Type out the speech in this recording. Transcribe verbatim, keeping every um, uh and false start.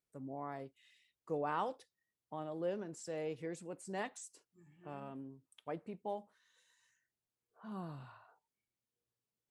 The more I go out on a limb and say, here's what's next. Mm-hmm. Um, white people,